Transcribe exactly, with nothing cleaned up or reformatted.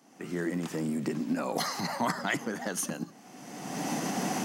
to hear anything you didn't know. All right, with that said.